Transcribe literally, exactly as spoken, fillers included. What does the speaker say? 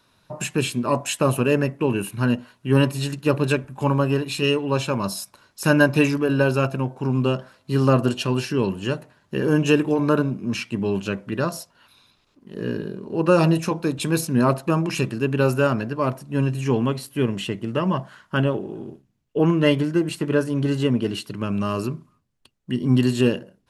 altmış beşinde altmıştan sonra emekli oluyorsun. Hani yöneticilik yapacak bir konuma gel şeye ulaşamazsın. Senden tecrübeliler zaten o kurumda yıllardır çalışıyor olacak. E, öncelik onlarınmış gibi olacak biraz. E, o da hani çok da içime sinmiyor. Artık ben bu şekilde biraz devam edip artık yönetici olmak istiyorum bir şekilde ama hani o- onunla ilgili de işte biraz İngilizce mi geliştirmem lazım? Bir İngilizce